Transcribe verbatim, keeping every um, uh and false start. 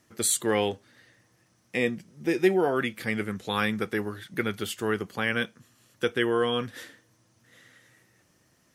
the Skrull, and they, they were already kind of implying that they were going to destroy the planet that they were on.